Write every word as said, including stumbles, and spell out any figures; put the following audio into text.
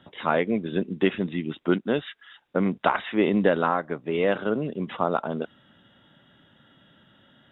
zeigen, wir sind ein defensives Bündnis, dass wir in der Lage wären, im Falle eines